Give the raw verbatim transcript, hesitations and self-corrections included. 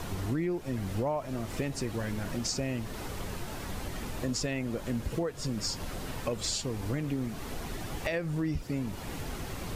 real and raw and authentic right now, and saying and saying the importance of surrendering everything